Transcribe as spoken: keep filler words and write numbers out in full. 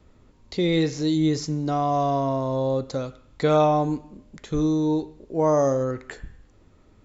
This is not come to work.